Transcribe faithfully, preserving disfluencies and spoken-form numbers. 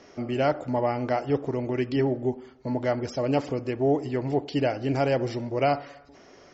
mbira ku mabanga yo kurongora igihugu mu mugambwe Sabanya Frodebu iyo mvukira y'intara ya Bujumbura